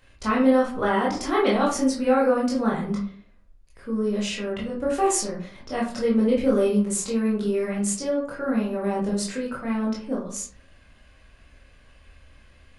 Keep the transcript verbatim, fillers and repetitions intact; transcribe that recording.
Time enough, lad, time enough, since we are going to land," coolly assured the professor, deftly manipulating the steering gear and still currying around those tree-crowned hills.